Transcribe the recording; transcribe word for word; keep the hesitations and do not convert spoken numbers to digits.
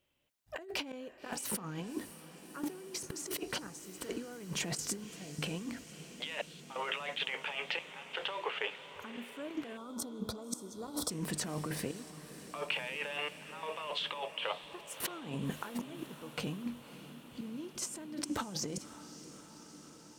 Okay, that's fine. Are there any specific classes that you are interested in taking? Yes, I would like to do painting and photography. I'm afraid there aren't any places left in photography. Okay, then how about sculpture? That's fine. I've made the booking. You need to send a deposit.